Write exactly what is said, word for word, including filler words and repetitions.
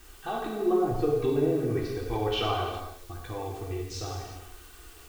How can you lie so glaringly to the poor child? I called from the inside.